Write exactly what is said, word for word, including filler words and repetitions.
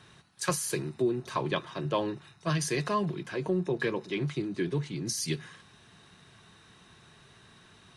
七成半投入行動，但係社交媒體公佈嘅錄影片段都顯示